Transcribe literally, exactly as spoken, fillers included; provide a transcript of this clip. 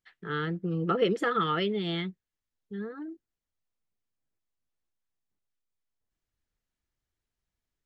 À, bảo hiểm xã hội nè. Đó.